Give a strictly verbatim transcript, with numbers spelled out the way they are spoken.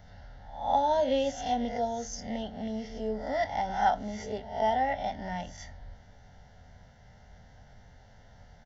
All these chemicals make me feel good and help me sleep better at night.